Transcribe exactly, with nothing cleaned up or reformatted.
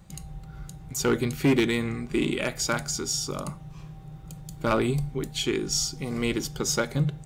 And so we can feed it in the x-axis uh, value, which is in meters per second.